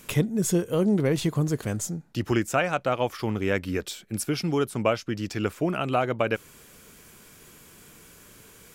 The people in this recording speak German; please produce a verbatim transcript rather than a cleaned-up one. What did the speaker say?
Kenntnisse irgendwelche Konsequenzen? Die Polizei hat darauf schon reagiert. Inzwischen wurde zum Beispiel die Telefonanlage bei der